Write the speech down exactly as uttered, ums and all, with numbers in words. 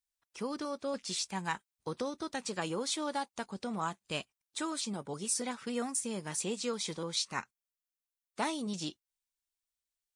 共同統治したが、弟たちが幼少だったこともあって、長子のボギスラフよんせいが政治を主導した。第二次